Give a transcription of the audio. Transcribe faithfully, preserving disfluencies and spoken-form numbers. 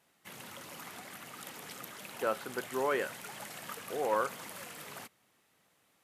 Justin Pedroia, or